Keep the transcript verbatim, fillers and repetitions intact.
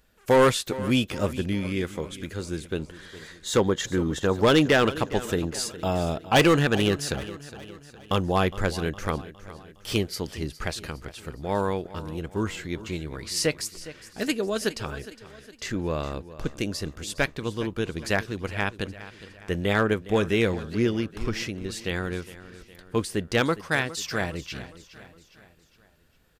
first week of the new year, folks, because there's been so much news. Now, running down a couple things, uh, I don't have an answer on why President Trump canceled his press conference for tomorrow on the anniversary of January sixth. I think it was a time to uh, put things in perspective a little bit of exactly what happened. The narrative, boy, they are really pushing this narrative. Folks, the Democrat strategy